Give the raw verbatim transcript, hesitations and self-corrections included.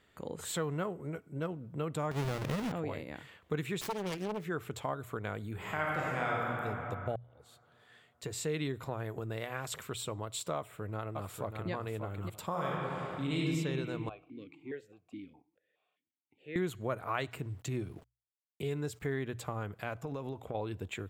So no, no, no, no dogging on any oh, point. Yeah, yeah. But if you're sitting there, even if you're a photographer now, you have to have the, the balls to say to your client when they ask for so much stuff for not enough for fucking not money and not enough time, you need to say to them like, look, here's the deal. Here's what I can do in this period of time at the level of quality that you're